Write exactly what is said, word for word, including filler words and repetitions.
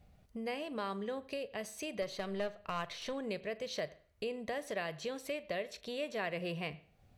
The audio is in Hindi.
नए मामलों के अस्सी दशमलव आठ शून्य प्रतिशत इन दस राज्यों से दर्ज किए जा रहे हैं।